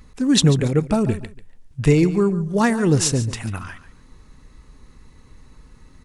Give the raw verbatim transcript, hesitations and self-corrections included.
There was no doubt about it. They were wireless antennae.